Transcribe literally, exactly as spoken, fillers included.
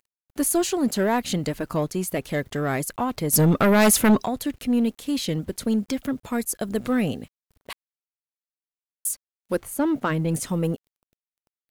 The social interaction difficulties that characterize autism arise from altered communication between different parts of the brain, with some findings homing